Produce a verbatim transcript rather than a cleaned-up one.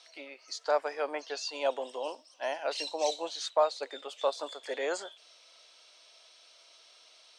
que estava realmente assim em abandono, né? Assim como alguns espaços aqui do Hospital Santa Teresa.